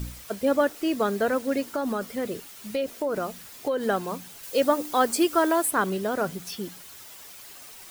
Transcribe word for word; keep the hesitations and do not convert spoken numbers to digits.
ମଧ୍ୟବର୍ତ୍ତୀ ବନ୍ଦରଗୁଡ଼ିକ ମଧ୍ୟରେ ବେପୋର, କୋଲ୍ଲମ ଏବଂ ଅଝିକଲ ସାମିଲ ରହିଛି।